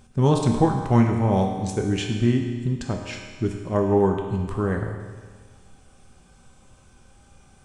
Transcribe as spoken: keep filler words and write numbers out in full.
The most important point of all is that we should be in touch with our Lord in prayer.